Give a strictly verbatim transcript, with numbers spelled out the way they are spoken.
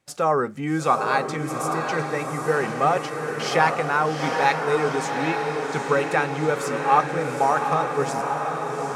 star reviews on iTunes and Stitcher. Thank you very much. Shaq and I will be back later this week to break down U F C Auckland, Mark Hunt versus